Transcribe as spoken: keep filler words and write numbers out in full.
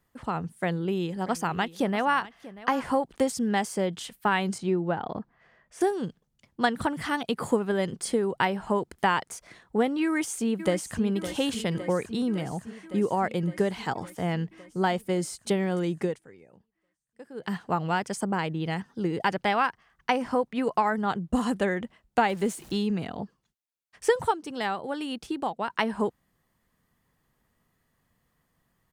ความ friendly แล้วก็สามารถเขียนได้ว่า I hope this message finds you well ซึ่งมันค่อนข้าง equivalent to I hope that when you receive this communication or email you are in good health and life is generally good for you ก็คืออ่ะหวังว่าจะสบายดีนะหรืออาจจะแปลว่า I hope you are not bothered by this email ซึ่งความจริงแล้ววลีที่บอกว่า I hope